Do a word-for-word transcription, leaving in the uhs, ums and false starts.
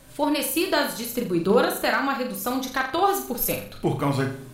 fornecida às distribuidoras terá uma redução de quatorze por cento. Por causa